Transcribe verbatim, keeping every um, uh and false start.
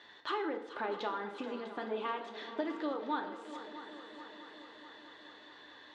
"Pirates!" cried John, seizing his Sunday hat. "Let us go at once."